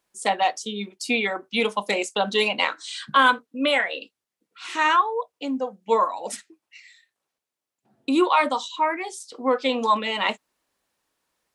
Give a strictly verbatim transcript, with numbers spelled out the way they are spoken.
said that to you, to your beautiful face, but I'm doing it now. Um, Mary, how in the world, you are the hardest working woman I